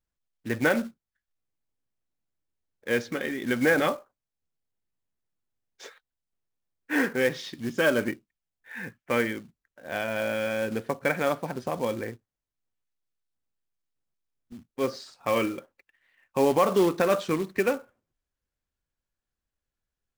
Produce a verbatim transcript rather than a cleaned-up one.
لبنان؟ اسمها ايه دي؟ لبنان اه. ماشي، دي سهلة دي. طيب آه نفكر احنا بقى في واحدة صعبة ولا ايه؟ بص هقول لك. هو برضو ثلاث شروط كده.